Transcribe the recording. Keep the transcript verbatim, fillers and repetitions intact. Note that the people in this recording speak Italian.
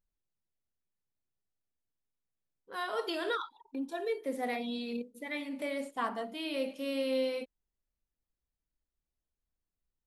Eh, oddio, no, eventualmente sarei, sarei interessata. Te che...